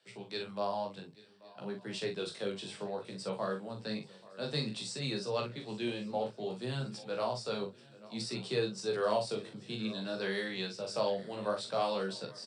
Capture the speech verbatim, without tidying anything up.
will get involved, and, and we appreciate those coaches for working so hard. One thing, another thing that you see is a lot of people doing multiple events, but also you see kids that are also competing in other areas. I saw one of our scholars that's